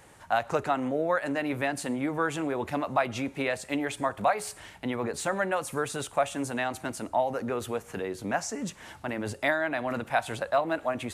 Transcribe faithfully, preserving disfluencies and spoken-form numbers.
Uh, click on More and then Events in YouVersion. We will come up by G P S in your smart device, and you will get sermon notes, verses, questions, announcements, and all that goes with today's message. My name is Aaron. I'm one of the pastors at Element. Why don't you